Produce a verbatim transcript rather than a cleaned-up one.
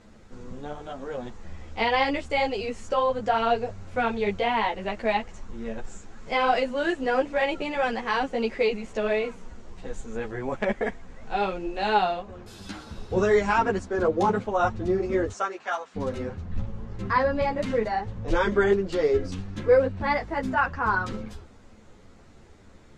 No, not really. And I understand that you stole the dog from your dad, is that correct? Yes. Now, is Lewis known for anything around the house? Any crazy stories? Pisses everywhere. Oh no. Well, there you have it. It's been a wonderful afternoon here in sunny California. I'm Amanda Fruta. And I'm Brandon James. We're with Planet Pets dot com.